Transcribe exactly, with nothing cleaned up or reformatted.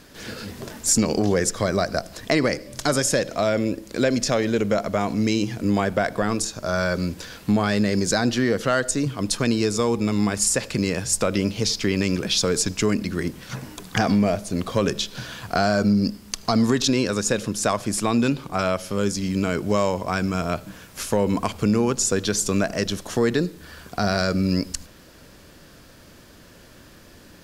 It's not always quite like that. Anyway, as I said, um, let me tell you a little bit about me and my background. Um, my name is Andrew O'Flaherty. I'm twenty years old and I'm in my second year studying history and English, so it's a joint degree at Merton College. Um, I'm originally, as I said, from South East London. Uh, for those of you who know it well, I'm uh, from Upper Nord, so just on the edge of Croydon. Um,